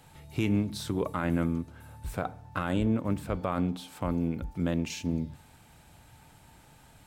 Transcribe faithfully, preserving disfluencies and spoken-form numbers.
hin zu einem Verein und Verband von Menschen,